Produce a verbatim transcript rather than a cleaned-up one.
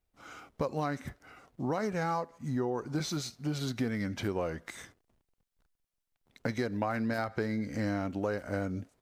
But like, write out your, this is, this is getting into like, again, mind mapping and lay, and